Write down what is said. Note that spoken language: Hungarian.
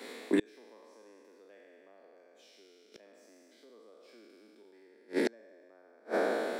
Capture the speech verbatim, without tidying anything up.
Ugye sokan szerint ez a legmárves em cé sorozat, sőt, utóbbi legmárves